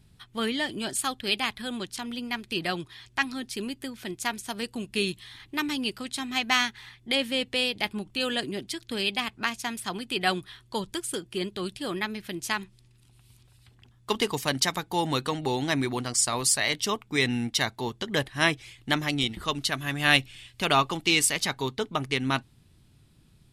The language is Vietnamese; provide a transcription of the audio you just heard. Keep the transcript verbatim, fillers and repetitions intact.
Với lợi nhuận sau thuế đạt hơn một trăm lẻ năm tỷ đồng, tăng hơn chín mươi tư phần trăm so với cùng kỳ. Năm hai nghìn không trăm hai mươi ba, đê vê pê đặt mục tiêu lợi nhuận trước thuế đạt ba trăm sáu mươi tỷ đồng, cổ tức dự kiến tối thiểu năm mươi phần trăm. Công ty cổ phần Trafaco mới công bố ngày mười bốn tháng sáu sẽ chốt quyền trả cổ tức đợt hai năm hai nghìn không trăm hai mươi hai. Theo đó, công ty sẽ trả cổ tức bằng tiền mặt